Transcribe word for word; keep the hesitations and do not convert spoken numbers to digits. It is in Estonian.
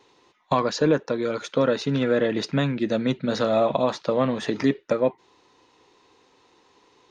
Aga selletagi oleks tore siniverelist mängida mitmesaja aasta vanuseid lippe vap-